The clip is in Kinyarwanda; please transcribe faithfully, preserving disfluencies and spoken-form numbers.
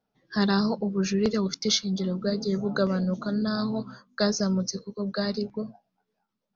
hari aho ubujurire bufite ishingiro bwagiye bugabanuka n'aho bwazamutse kuko bwari bwo